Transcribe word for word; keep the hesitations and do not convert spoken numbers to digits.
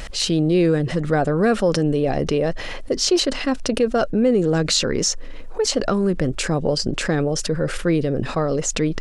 She knew, and had rather reveled in the idea, that she should have to give up many luxuries, which had only been troubles and trammels to her freedom in Harley Street.